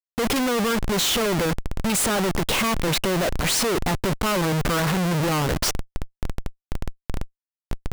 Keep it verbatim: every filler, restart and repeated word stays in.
Looking over his shoulder, he saw that the Kaffirs gave up pursuit after following for a hundred yards.